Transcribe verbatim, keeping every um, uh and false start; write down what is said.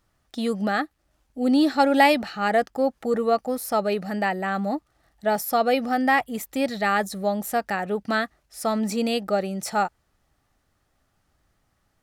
युगमा, उनीहरूलाई भारतको पूर्वको सबैभन्दा लामो र सबैभन्दा स्थिर राजवंशका रूपमा सम्झिने गरिन्छ।